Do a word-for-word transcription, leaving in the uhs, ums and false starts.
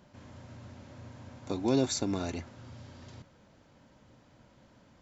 погода в самаре